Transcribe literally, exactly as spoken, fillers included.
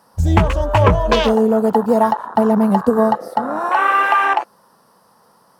Si yo son colores. Yo te doy lo que tú quieras, bailame en el tubo.